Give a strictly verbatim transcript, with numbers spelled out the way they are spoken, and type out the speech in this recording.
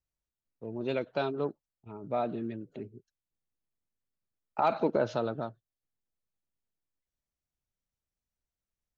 तो मुझे लगता है हम लोग, हाँ, बाद में मिलते हैं। आपको कैसा लगा?